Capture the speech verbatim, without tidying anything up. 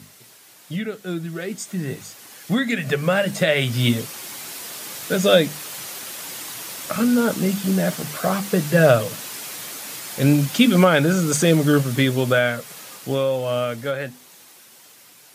You don't own the rights to this. We're going to demonetize you. It's like, I'm not making that for profit, though. And keep in mind, this is the same group of people that will uh, go ahead